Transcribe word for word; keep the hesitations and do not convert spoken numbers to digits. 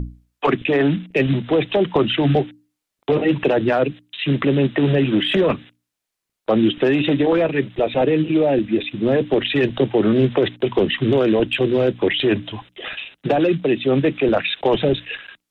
porque el, el impuesto al consumo puede entrañar simplemente una ilusión. Cuando usted dice yo voy a reemplazar el I V A del diecinueve por ciento por un impuesto al consumo del ocho o nueve por ciento, da la impresión de que las cosas